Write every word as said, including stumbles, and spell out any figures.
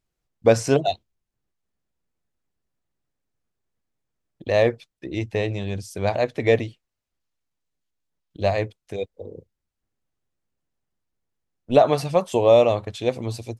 بس لا. لعبت ايه تاني غير السباحة؟ لعبت جري. لعبت. لا مسافات صغيرة، ما كانتش ليا في المسافات